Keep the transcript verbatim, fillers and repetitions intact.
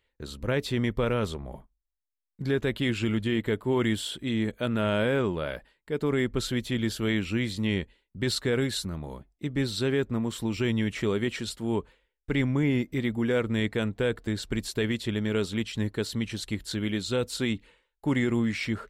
с братьями по разуму. Для таких же людей, как Орис и Анаэлла, которые посвятили своей жизни бескорыстному и беззаветному служению человечеству, прямые и регулярные контакты с представителями различных космических цивилизаций, курирующих